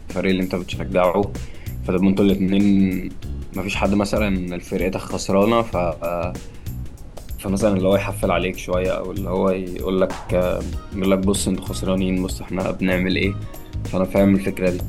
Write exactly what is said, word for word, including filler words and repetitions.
الفريق اللي انت بتشجعه، فتبقوا انتوا الاتنين مفيش حد مثلا فرقتك خسرانة ف فمثلا اللي هو يحفل عليك شوية، او اللي هو يقول لك يقول لك بص انتوا خسرانين، بص احنا بنعمل ايه. فانا فاهم الفكرة دي.